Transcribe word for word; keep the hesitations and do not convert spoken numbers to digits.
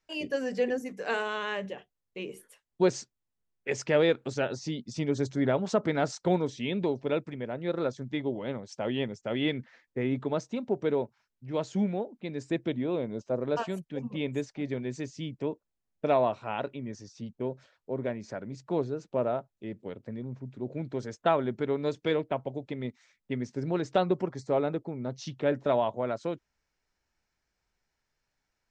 Y entonces yo no siento, ah, ya, listo. Pues es que, a ver, o sea, si, si nos estuviéramos apenas conociendo, fuera el primer año de relación, te digo, bueno, está bien, está bien, te dedico más tiempo, pero yo asumo que en este periodo de nuestra relación tú Asumo. entiendes que yo necesito trabajar y necesito organizar mis cosas para eh, poder tener un futuro juntos estable, pero no espero tampoco que me, que me estés molestando porque estoy hablando con una chica del trabajo a las ocho.